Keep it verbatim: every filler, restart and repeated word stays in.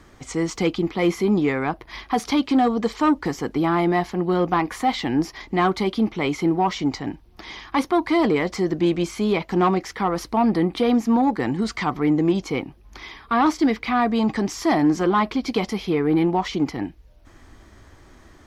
crisis taking place in Europe has taken over the focus at the I M F and World Bank sessions now taking place in Washington. I spoke earlier to the B B C economics correspondent James Morgan, who's covering the meeting. I asked him if Caribbean concerns are likely to get a hearing in Washington.